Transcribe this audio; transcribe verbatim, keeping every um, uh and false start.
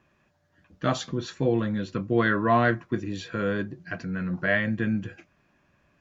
Dusk was falling as the boy arrived with his herd at an abandoned